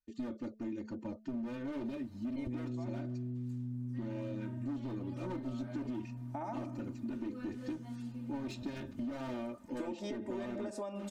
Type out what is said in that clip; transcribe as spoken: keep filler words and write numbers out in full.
yapraklarıyla kapattım ve öyle yirmi dört saat e, buzdolabında ama buzlukta değil. Ha? Alt tarafında beklettim. O işte yağ, o çok işte iyi.